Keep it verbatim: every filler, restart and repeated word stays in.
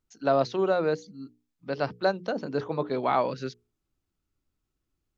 la basura, ves, ves las plantas, entonces como que wow, o sea, es